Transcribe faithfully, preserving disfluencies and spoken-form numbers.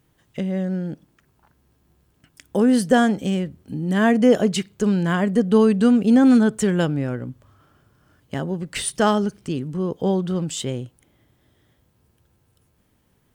E, o yüzden e, nerede acıktım, nerede doydum inanın hatırlamıyorum. Ya bu bir küstahlık değil, bu olduğum şey.